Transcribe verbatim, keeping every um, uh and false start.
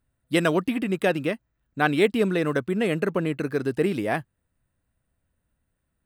என்ன ஒட்டிக்கிட்டு நிக்காதீங்க. நான் ஏடிஎம்ல என்னோட பின்ன என்டர் பண்ணிட்டு இருக்கறது தெரியலையா?